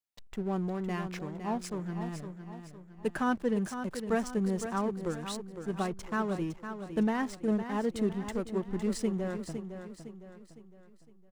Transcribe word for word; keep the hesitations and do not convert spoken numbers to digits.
to one more natural, also her manner. The confidence expressed in this outburst, the vitality, the masculine attitude he took were producing their effect.